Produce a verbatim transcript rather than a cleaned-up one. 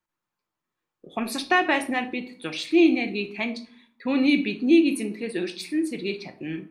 Ухамсартай байснаар бид зуршлын энергийг таньж түүний биднийг эзэмдэхээс урьдчилан сэргийлж чадна.